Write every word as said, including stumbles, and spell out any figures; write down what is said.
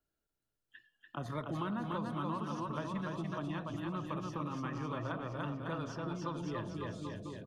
Es recomana que els menors vagin acompanyats d'una persona major d'edat en cadascun dels viatges.